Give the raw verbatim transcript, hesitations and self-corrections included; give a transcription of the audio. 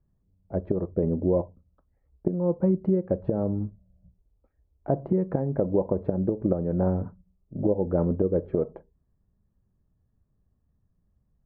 acuto penyo gwok pingo pe itye ka cam atye kany ka gwoko canduk lonyona gwoko gamo dog acut.